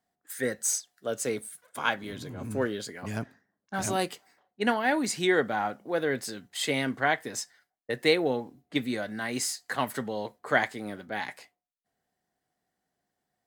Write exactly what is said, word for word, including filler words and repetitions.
Fitz, let's say five years ago, four years ago. Yep. I was yep. like, you know, I always hear about, whether it's a sham practice, that they will give you a nice, comfortable cracking in the back.